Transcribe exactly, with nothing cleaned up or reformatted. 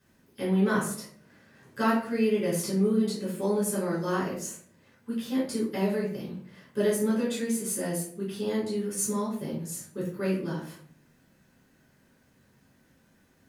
And we must. God created us to move into the fullness of our lives. We can't do everything, but as Mother Teresa says, we can do small things with great love.